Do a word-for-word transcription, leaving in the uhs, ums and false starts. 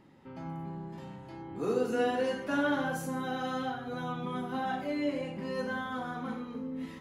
गुजरता सा लम्हा एक दामन